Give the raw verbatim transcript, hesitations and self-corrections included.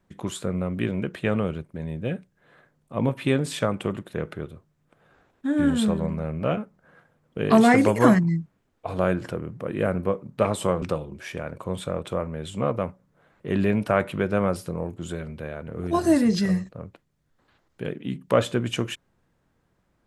kurslarından birinde piyano öğretmeniydi. Ama piyanist şantörlük de yapıyordu düğün Ha, salonlarında. Ve işte alaylı baba yani. alaylı tabii. Ba- Yani ba- daha sonra da olmuş yani konservatuvar mezunu adam. Ellerini takip edemezdin org üzerinde yani öyle O hızlı derece. çalarlardı. Ya İlk başta birçok